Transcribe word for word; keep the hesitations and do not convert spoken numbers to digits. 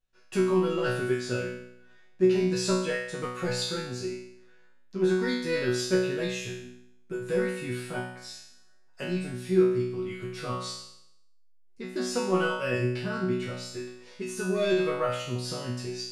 took on a life of its own, became the subject of a press frenzy. There was a great deal of speculation, but very few facts, and even fewer people you could trust. If there's someone out there who can be trusted, it's the word of a rational scientist.